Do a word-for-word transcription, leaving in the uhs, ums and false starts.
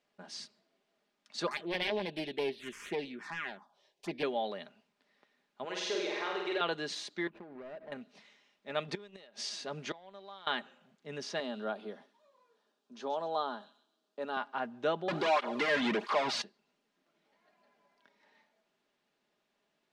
So what I want to do today is just show you how to go all in. I want to show you how to get out of this spiritual rut, and, and I'm doing this. I'm drawing a line in the sand right here. I'm drawing a line, and I, I double dog dare you to cross it.